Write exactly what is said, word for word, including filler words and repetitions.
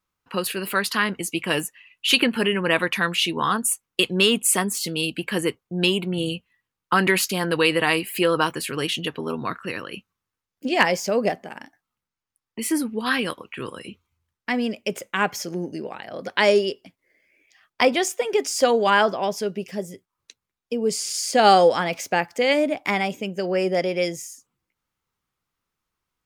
post for the first time is because she can put it in whatever terms she wants. It made sense to me because it made me understand the way that I feel about this relationship a little more clearly. Yeah, I so get that. This is wild, Julie. I mean, it's absolutely wild. I I just think it's so wild also because it was so unexpected. And I think the way that it is